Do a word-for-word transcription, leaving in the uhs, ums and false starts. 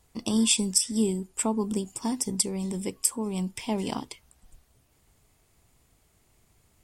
An ancient yew probably planted during the Victorian period.